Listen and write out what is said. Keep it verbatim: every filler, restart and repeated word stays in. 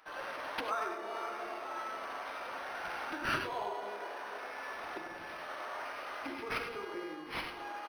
Pai, pessoal, que você também